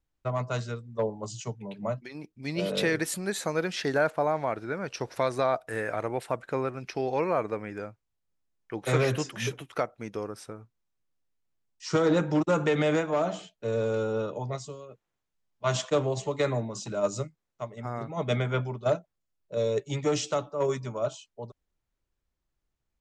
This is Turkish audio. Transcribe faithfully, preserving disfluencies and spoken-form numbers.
Dezavantajlarının da olması çok normal. Münih, Münih Ee, çevresinde sanırım şeyler falan vardı değil mi? Çok fazla e, araba fabrikalarının çoğu oralarda mıydı? Yoksa evet, Stutt Stuttgart mıydı orası? şöyle burada B M W var. Ee, ondan sonra başka Volkswagen olması lazım. Tam emin Ha. değilim ama B M W burada. Ee, Ingolstadt'ta Audi var. O